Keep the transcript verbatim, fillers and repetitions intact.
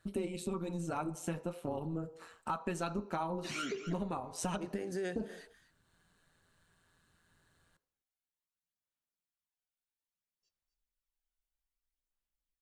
ter isso organizado de certa forma, apesar do caos normal, sabe? Entendi.